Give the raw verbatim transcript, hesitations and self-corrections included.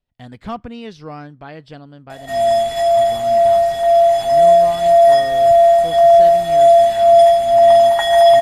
And the company is run by a gentleman by the name of Ron Dawson. I've known Ronnie for close to seven years now.